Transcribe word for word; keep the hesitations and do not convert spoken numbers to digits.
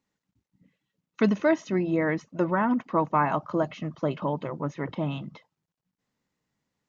For the first three years, the round-profile collection plate holder was retained.